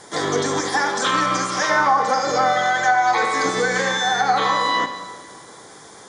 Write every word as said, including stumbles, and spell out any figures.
Or do we have to live this hell to learn how this is well?